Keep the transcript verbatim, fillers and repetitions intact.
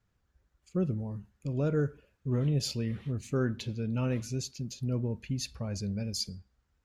Furthermore, the letter erroneously referred to the non-existent Nobel Peace Prize in Medicine.